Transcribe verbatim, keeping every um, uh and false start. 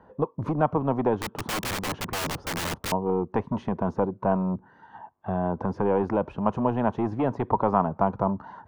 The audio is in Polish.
No, na pewno widać, że tu są większe pieniądze. Technicznie ten, ser, ten, ten serial jest lepszy. Znaczy może inaczej, jest więcej pokazane, tak? Tam